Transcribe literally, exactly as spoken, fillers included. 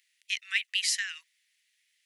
It might be so.